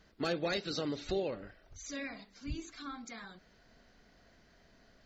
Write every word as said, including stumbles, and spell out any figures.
My wife is on the floor. Sir, please calm down.